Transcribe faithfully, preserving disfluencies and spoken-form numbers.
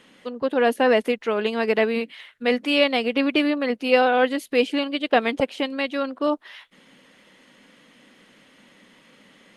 उनको थोड़ा सा वैसे ट्रोलिंग वगैरह भी मिलती है, नेगेटिविटी भी मिलती है। और, और जो स्पेशली उनके जो कमेंट सेक्शन में जो उनको